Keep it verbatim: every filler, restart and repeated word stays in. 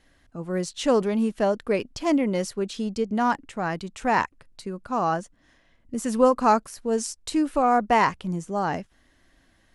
Over his children he felt great tenderness, which he did not try to track to a cause. Missus Wilcox was too far back in his life.